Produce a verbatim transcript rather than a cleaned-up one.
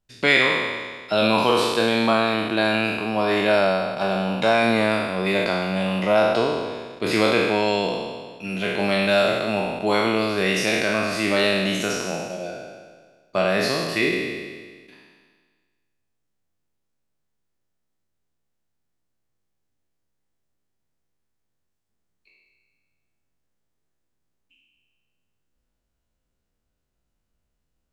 Pero a lo mejor si también van en plan como de ir a, a la montaña o de ir a caminar un rato, pues igual te puedo recomendar como pueblos de ahí cerca, no sé si vayan listas como para, para eso, ¿sí?